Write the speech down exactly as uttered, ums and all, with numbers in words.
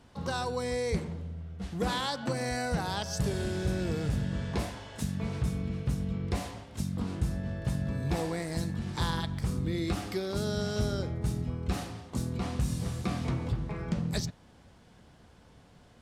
That way, right where I stood, knowing I could make good.